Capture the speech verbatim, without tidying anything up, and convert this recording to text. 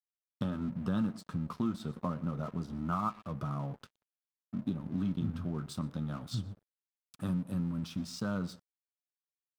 And then it's conclusive. All right, no, that was not about, you know, leading mm-hmm. towards something else. Mm-hmm. And and when she says,